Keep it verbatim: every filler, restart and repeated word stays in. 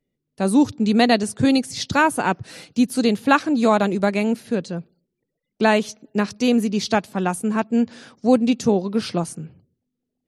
Da suchten die Männer des Königs die Straße ab, die zu den flachen Jordanübergängen führte. Gleich nachdem sie die Stadt verlassen hatten, wurden die Tore geschlossen.